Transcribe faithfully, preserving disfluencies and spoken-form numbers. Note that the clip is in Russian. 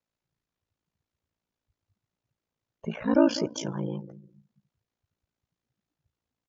Ты хороший человек.